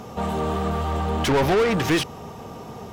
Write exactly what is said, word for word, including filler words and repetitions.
To avoid visual